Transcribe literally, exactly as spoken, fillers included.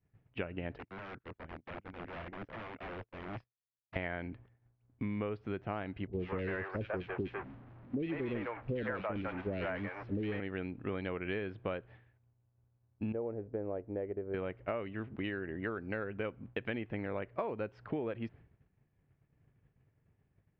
gigantic notebook playing Dungeons and Dragons and other things. And most of the time, people are very receptive. Maybe, maybe they don't care about Dungeons and Dragons. Maybe they don't even really know what it is, but no one has been like negatively like, oh, you're weird or you're a nerd. They'll, if anything, they're like, oh, that's cool that he's